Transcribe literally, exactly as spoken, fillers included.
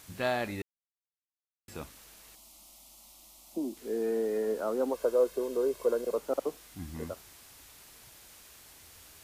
y de eso. Sí, eh, habíamos sacado el segundo disco el año pasado. Uh-huh.